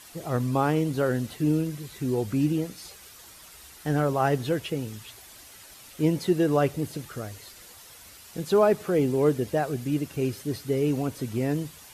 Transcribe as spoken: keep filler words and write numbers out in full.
Our minds are in tuned to obedience, and our lives are changed into the likeness of Christ. And so I pray, Lord, that that would be the case this day once again.